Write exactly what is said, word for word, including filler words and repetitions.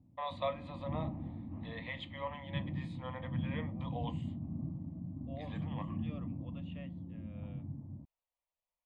Sardıysa sana e, H B O'nun yine bir dizisini önerebilirim. The Oz. Oz. İzledin mi? Biliyorum. O da şey... E...